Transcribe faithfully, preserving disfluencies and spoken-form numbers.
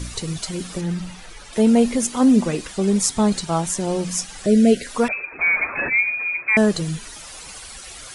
Imitate them. They make us ungrateful in spite of ourselves. They make gratitude burden.